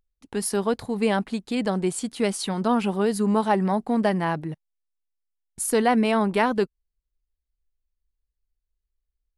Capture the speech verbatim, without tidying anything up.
peut se retrouver impliqué dans des situations dangereuses ou moralement condamnables. Cela met en garde